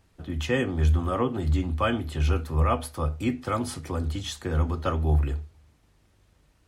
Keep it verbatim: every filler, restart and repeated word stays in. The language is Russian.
Отвечаем Международный день памяти жертв рабства и трансатлантической работорговли.